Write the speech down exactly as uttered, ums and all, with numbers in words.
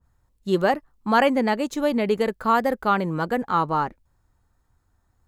இவர் மறைந்த நகைச்சுவை நடிகர் காதர் கானின் மகன் ஆவார்.